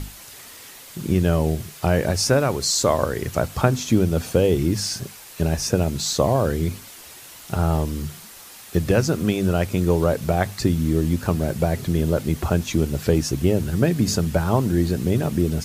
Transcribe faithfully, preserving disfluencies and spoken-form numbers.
you know, I, I said I was sorry. If I punched you in the face and I said I'm sorry, um, it doesn't mean that I can go right back to you or you come right back to me and let me punch you in the face again. There may be some boundaries. It may not be